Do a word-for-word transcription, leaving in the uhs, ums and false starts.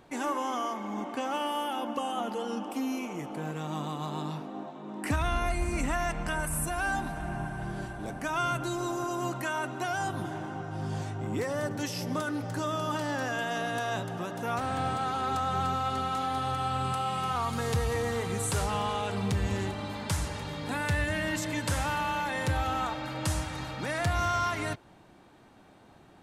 हवाओं का बादल की तरह खाई है कसम, लगा दूंगा दम, ये दुश्मन को है पता। मेरे हिसार में है इश्क दायरा मेरा ये